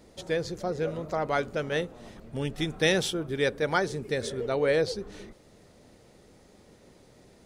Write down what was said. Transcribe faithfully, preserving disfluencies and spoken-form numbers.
E fazendo um trabalho também muito intenso, eu diria até mais intenso que da U E S,